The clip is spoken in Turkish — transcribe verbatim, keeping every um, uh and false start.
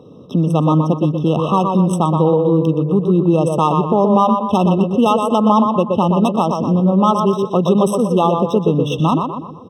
Kimi zaman tabii ki her insanda olduğu gibi bu duyguya sahip olmam, kendimi kıyaslamam ve kendime karşı inanılmaz bir acımasız yargıca dönüşmem